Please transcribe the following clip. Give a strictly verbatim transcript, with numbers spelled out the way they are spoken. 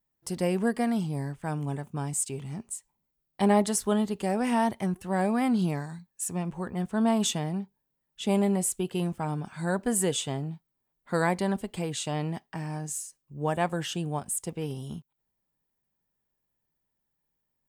Today we're going to hear from one of my students, and I just wanted to go ahead and throw in here some important information. Shannon is speaking from her position, her identification as whatever she wants to be.